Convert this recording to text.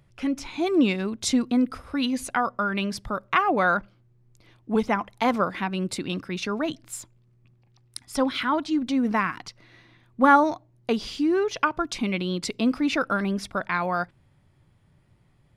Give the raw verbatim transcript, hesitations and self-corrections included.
continue to increase our earnings per hour without ever having to increase your rates. So how do you do that? Well, a huge opportunity to increase your earnings per hour